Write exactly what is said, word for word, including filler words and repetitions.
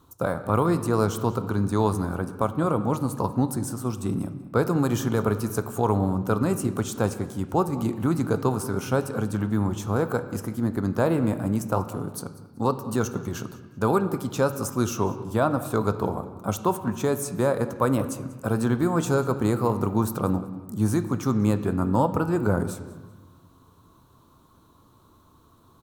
Порой, делая что-то грандиозное ради партнера, можно столкнуться и с осуждением. Поэтому мы решили обратиться к форумам в интернете и почитать, какие подвиги люди готовы совершать ради любимого человека и с какими комментариями они сталкиваются. Вот девушка пишет. Довольно-таки часто слышу «я на все готова». А что включает в себя это понятие? Ради любимого человека приехала в другую страну. Язык учу медленно, но продвигаюсь.